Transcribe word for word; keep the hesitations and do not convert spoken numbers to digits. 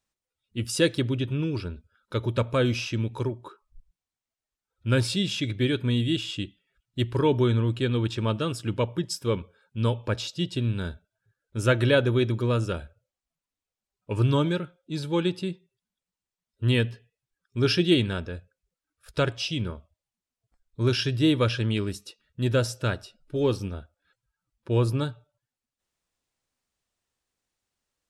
И всякий будет нужен, как утопающему круг. Носильщик берет мои вещи и, пробуя на руке новый чемодан, с любопытством, но почтительно, заглядывает в глаза. «В номер изволите?» «Нет, лошадей надо. В Торчино». «Лошадей, ваша милость, не достать. Поздно». «Поздно?»